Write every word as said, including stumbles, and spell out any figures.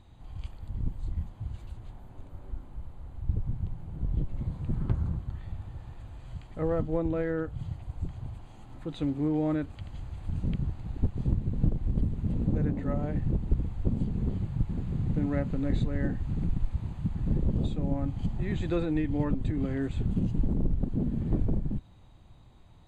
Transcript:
I wrap one layer, put some glue on it, let it dry, then wrap the next layer, and so on. It usually doesn't need more than two layers.